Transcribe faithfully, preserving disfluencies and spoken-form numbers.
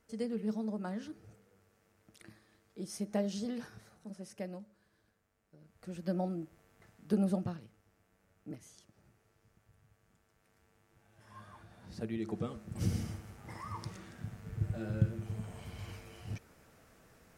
décidé de lui rendre hommage. Et c'est à Gilles Francescano que je demande de nous en parler. Merci. Salut les copains. Euh,